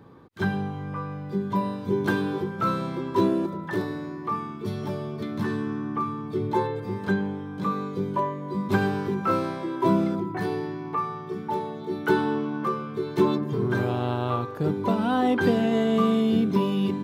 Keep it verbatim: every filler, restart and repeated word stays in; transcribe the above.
Rock-a-bye, baby.